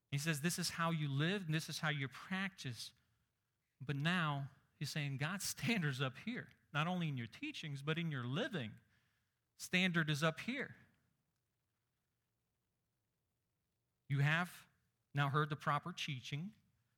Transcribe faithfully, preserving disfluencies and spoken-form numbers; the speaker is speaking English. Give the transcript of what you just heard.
He says this is how you live and this is how you practice. But now he's saying God's standard's up here, not only in your teachings, but in your living. Standard is up here. You have now heard the proper teaching.